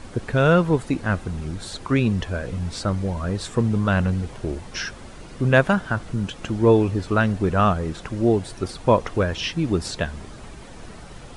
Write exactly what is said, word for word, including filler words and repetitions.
The curve of the avenue screened her in some wise from the man in the porch, who never happened to roll his languid eyes towards the spot where she was standing.